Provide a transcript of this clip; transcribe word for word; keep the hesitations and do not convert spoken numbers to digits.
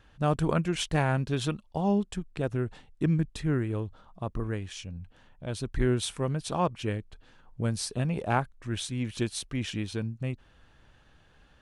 Now, to understand is an altogether immaterial operation, as appears from its object, whence any act receives its species and nature.